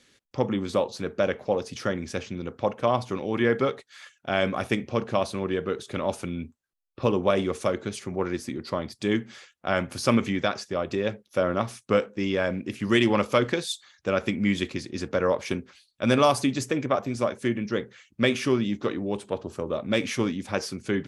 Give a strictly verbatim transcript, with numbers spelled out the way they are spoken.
probably results in a better quality training session than a podcast or an audiobook. Um, I think podcasts and audiobooks can often pull away your focus from what it is that you're trying to do. Um, for some of you, that's the idea, fair enough. But the um, if you really want to focus, then I think music is, is a better option. And then lastly, just think about things like food and drink. Make sure that you've got your water bottle filled up. Make sure that you've had some food